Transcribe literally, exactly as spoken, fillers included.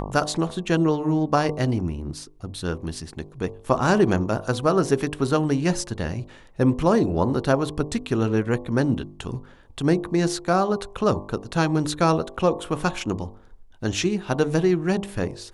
"That's not a general rule by any means," observed Missus Nickleby, "for I remember, as well as if it was only yesterday, employing one that I was particularly recommended to, to make me a scarlet cloak at the time when scarlet cloaks were fashionable, and she had a very red face,